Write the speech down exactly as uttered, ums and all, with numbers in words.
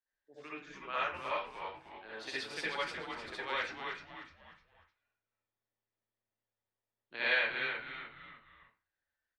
O fruto do mar, não sei se você gosta muito, você gosta muito. É, é.